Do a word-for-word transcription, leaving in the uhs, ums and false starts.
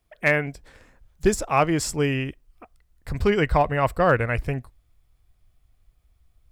And this obviously completely caught me off guard. And I think